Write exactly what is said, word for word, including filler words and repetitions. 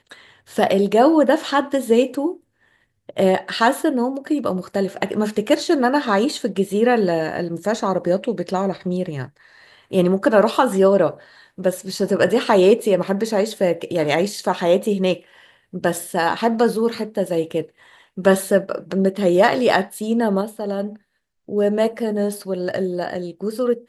فالجو ده في حد ذاته آه، حاسه ان هو ممكن يبقى مختلف. أك- ما افتكرش ان انا هعيش في الجزيره اللي اللي ما فيهاش عربيات وبيطلعوا على حمير يعني. يعني ممكن اروحها زياره، بس مش هتبقى دي حياتي. يعني ما احبش اعيش في يعني اعيش في حياتي هناك، بس احب ازور حته زي كده. بس ب- متهيألي اتينا مثلا وماكنس والجزر